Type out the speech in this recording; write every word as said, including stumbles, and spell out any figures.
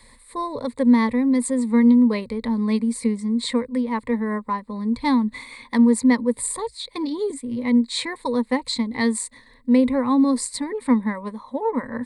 Full of the matter, Missus Vernon waited on Lady Susan shortly after her arrival in town, and was met with such an easy and cheerful affection as made her almost turn from her with horror.